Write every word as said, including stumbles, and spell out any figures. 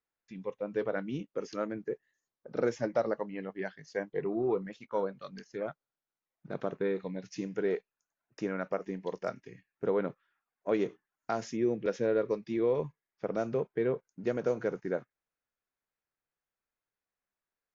Es importante para mí, personalmente, resaltar la comida en los viajes, sea en Perú, en México o en donde sea. La parte de comer siempre tiene una parte importante. Pero bueno, oye, ha sido un placer hablar contigo, Fernando, pero ya me tengo que retirar.